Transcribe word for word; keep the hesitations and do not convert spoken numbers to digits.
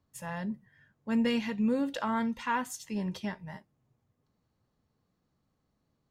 said, when they had moved on past the encampment.